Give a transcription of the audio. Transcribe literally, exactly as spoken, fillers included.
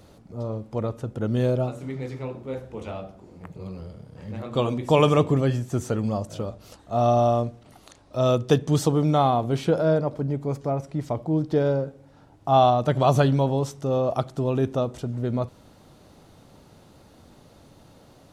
poradce premiéra. Asi bych neříkal úplně v pořádku. No, ne. Kolem, kolem roku dva tisíce sedmnáct třeba. A, a teď působím na V Š E, na podnikohospodářské fakultě a taková zajímavost, aktualita před dvěma